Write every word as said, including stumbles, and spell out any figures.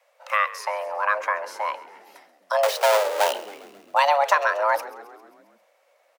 Can't see what I'm trying to say. Understand me. Whether we're talking about North